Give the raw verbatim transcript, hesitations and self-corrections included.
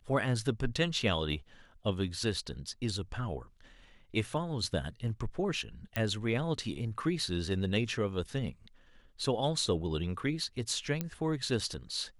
For as the potentiality of existence is a power, it follows that in proportion as reality increases in the nature of a thing, so also will it increase its strength for existence.